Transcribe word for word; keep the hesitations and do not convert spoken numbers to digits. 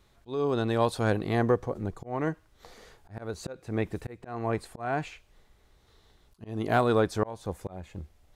blue, and then they also had an amber put in the corner. I have it set to make the takedown lights flash, and the alley lights are also flashing.